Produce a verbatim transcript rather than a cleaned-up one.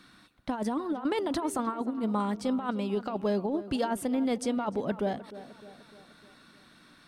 ဒါကြောင့်လာမယ့်၂၀၁၅ခုနှစ်မှာကျင်းပမယ့်ရွေးကောက်ပွဲကို ပီ အာರ್ စနစ်နဲ့ကျင်းပဖို့အတွက်